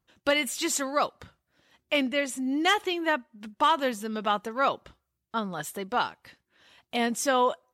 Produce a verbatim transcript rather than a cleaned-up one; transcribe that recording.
but it's just a rope. And there's nothing that bothers them about the rope unless they buck. And so